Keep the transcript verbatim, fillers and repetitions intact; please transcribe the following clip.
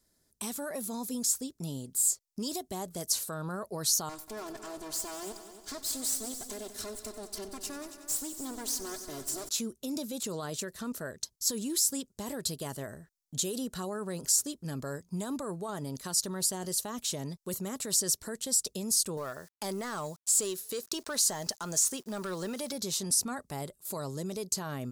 Ever-evolving sleep needs. Need a bed that's firmer or softer on either side? Helps you sleep at a comfortable temperature? Sleep Number smart beds let you individualize your comfort, so you sleep better together. J D Power ranks Sleep Number number one in customer satisfaction with mattresses purchased in-store. And now, save fifty percent on the Sleep Number limited edition smart bed for a limited time